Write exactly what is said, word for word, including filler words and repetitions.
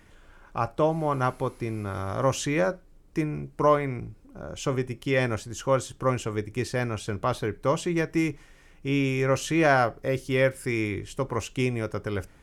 ατόμων από την Ρωσία, την πρώην Σοβιετική Ένωση, τις χώρες της πρώην Σοβιετικής Ένωσης εν πάση περιπτώσει, γιατί η Ρωσία έχει έρθει στο προσκήνιο τα τελευταία